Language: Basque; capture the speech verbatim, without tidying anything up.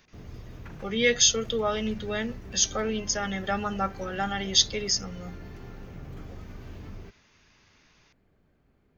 Horiek sortu bagenituen, euskalgintzan eramandako lanari esker izan da.